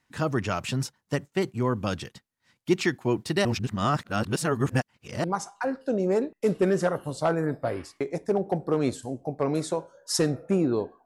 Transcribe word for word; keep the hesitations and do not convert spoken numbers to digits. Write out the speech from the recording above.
coverage options that fit your budget. Get your quote today. El más alto nivel en tenencia responsable en el país. Este era un compromiso, un compromiso sentido,